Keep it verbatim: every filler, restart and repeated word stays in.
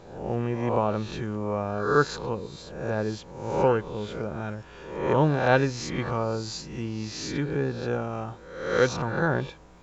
only the bottom two uh, Urks closed. That is fully closed for that matter. They only, that is because the stupid uh, Redstone Current